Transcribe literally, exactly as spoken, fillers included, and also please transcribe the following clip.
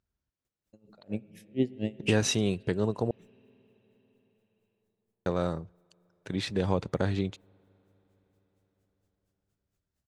cara, E infelizmente. assim, pegando como aquela triste derrota pra Argentina,